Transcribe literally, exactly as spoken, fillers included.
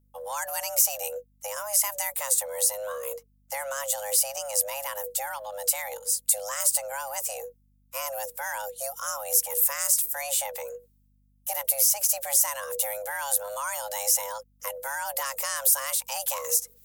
Award-winning seating. They always have their customers in mind. Their modular seating is made out of durable materials to last and grow with you. And with Burrow, you always get fast, free shipping. Get up to sixty percent off during Burrow's Memorial Day sale at burrow dot com slash A cast.